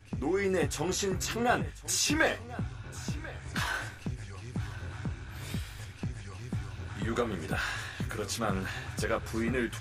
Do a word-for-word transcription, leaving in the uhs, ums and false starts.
노인의 정신 착란, 치매. 유감입니다. 그렇지만 제가 부인을